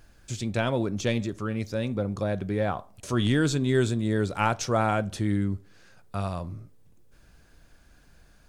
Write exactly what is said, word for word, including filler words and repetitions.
Interesting time. I wouldn't change it for anything, but I'm glad to be out. For years and years and years, I tried to um,